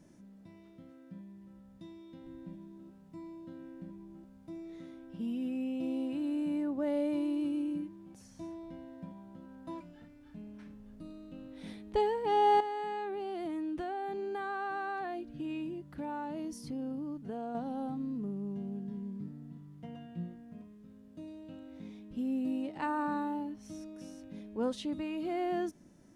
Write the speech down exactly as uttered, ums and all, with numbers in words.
He waits. There in the night he cries to the moon. He asks, will she be his